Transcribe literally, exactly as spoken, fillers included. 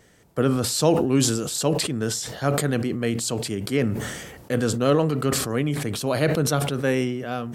But if the salt loses its saltiness, how can it be made salty again? It is no longer good for anything. So what happens after they um,